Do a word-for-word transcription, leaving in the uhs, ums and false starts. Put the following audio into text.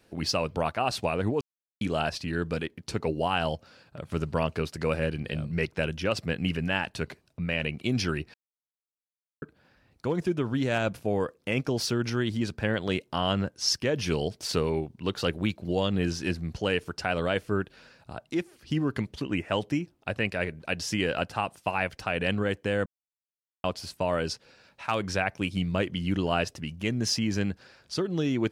we saw with Brock Osweiler, who was last year, but it, it took a while uh, for the Broncos to go ahead and, and yeah. make that adjustment, and even that took a Manning injury. Going through the rehab for ankle surgery, he's apparently on schedule, so looks like week one is, is in play for Tyler Eifert. Uh, if he were completely healthy, I think I'd, I'd see a, a top five tight end right there. Out as far as how exactly he might be utilized to begin the season. Certainly with